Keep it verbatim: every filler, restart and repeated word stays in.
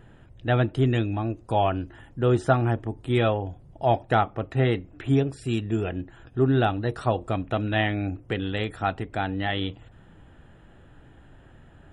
ในวันที่หนึ่งมังกรโดยสั่งให้พวกเกี่ยวออกจากประเทศเพียงสี่เดือนรุ่นหลังได้เข้ากำตำแหน่งเป็นเลขาธิการใหญ่